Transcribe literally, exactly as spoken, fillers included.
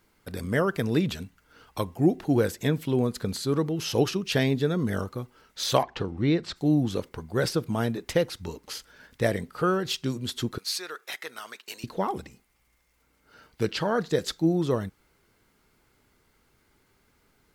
The American Legion, a group who has influenced considerable social change in America, sought to rid schools of progressive-minded textbooks that encourage students to consider economic inequality. The charge that schools are